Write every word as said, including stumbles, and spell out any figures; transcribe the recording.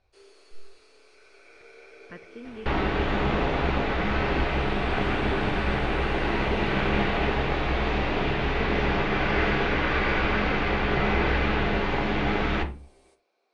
Подкинь ей.